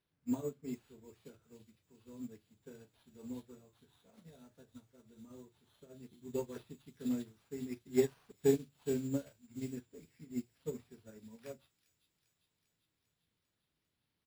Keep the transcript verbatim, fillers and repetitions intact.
w małych miejscowościach robić porządek i te przydomowe oczyszczanie, a tak naprawdę małe oczyszczanie i budowa sieci kanalizacyjnych jest tym, czym gminy w tej chwili chcą się zajmować.